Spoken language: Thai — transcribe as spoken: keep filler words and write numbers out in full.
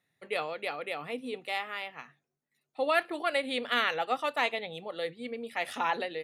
เดี๋ยว เดี๋ยว เดี๋ยวให้ทีมแก้ให้ค่ะ เพราะว่าทุกคนในทีมอ่าน แล้วก็เข้าใจกันอย่างงี้หมดเลยพี่ ไม่มีใครค้านอะไรเลย